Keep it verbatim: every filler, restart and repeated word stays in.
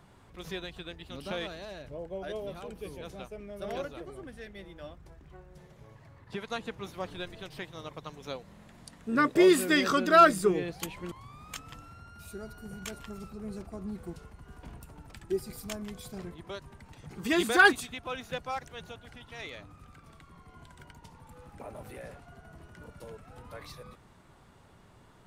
Plus jeden siedemdziesiąt sześć. No dawaj, e. Go, go, go, odsuńcie się, następne... Samolotnie po co będziemy mieli, no? dziewiętnaście plus dwa, siedemdziesiąt sześć na napad na muzeum. Na pizdę ich od razu! W środku widać prawdopodobnie zakładników. Jest ich co najmniej cztery. Wjeżdżać! Police Department, co tu się dzieje? Panowie, no to tak średnio.